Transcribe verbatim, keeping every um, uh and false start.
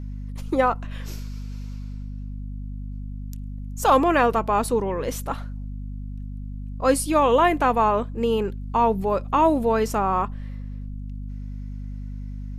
Ja se on monella tapaa surullista. Ois jollain tavalla niin auvo- auvoisaa